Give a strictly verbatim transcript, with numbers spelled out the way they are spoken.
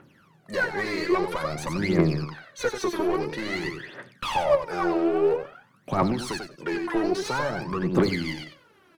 อยากให้ลองฟังสำเนียงแซกโซโฟนที่ถอดเอาความรู้สึกหรือโครงสร้างดนตรี